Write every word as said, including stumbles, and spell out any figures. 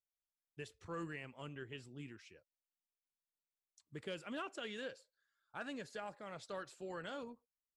this program under his leadership. Because, I mean, I'll tell you this. I think if South Carolina starts four and oh,